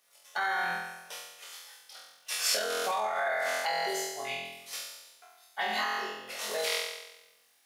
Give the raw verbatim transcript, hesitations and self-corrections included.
Um, so far, at this point, I'm happy with